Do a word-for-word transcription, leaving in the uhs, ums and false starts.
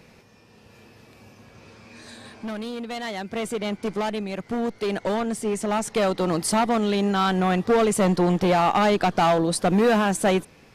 No niin, Venäjän presidentti Vladimir Putin on siis laskeutunut Savonlinnaan noin puolisen tuntia aikataulusta myöhässä.